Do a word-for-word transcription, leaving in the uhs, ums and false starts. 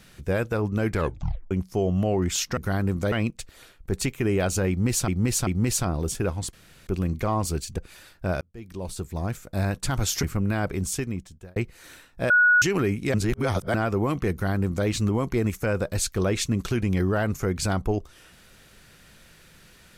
There, they'll no doubt inform more restrained ground invasion, particularly as a missile, missile, missile has hit a hospital in Gaza today. Uh, a big loss of life. Uh, Tapestry from N A B in Sydney today. Uh, Presumably, yeah, now there won't be a ground invasion. There won't be any further escalation, including Iran, for example.